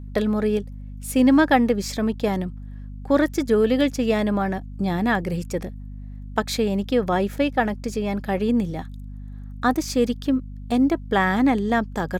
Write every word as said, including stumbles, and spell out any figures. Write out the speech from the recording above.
Hotel മുറിയിൽ cinema കണ്ട് വിശ്രമിക്കാനും കുറച്ച് ജോലികൾ ചെയ്യാനുമാണ് ഞാൻ ആഗ്രഹിച്ചത്, പക്ഷേ എനിക്ക് വൈഫൈ കണക്റ്റ് ചെയ്യാൻ കഴിയുന്നില്ല. അത് ശരിക്കും എൻറെ പ്ലാനെല്ലാം തകർത്തു.